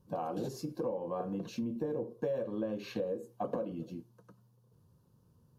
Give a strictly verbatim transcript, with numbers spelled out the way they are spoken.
tale si trova nel cimitero Père Lachaise a Parigi.